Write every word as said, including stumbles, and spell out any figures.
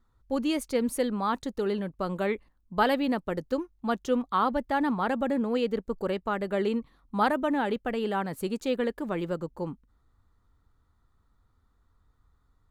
புதிய stem cell மாற்று தொழில்நுட்பங்கள் பலவீனப்படுத்தும் மற்றும் ஆபத்தான மரபணு நோயெதிர்ப்பு குறைபாடுகளின் மரபணு அடிப்படையிலான சிகிச்சைகளுக்கு வழிவகுக்கும்.